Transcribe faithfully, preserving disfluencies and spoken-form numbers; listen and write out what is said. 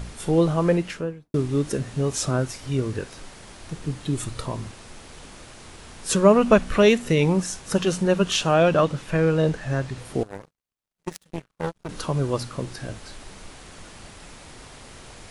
Full how many treasures the woods and hillsides yielded. That would do for Tom. Surrounded by playthings such as never child out of fairyland had before, it is to be hoped that Tommy was content.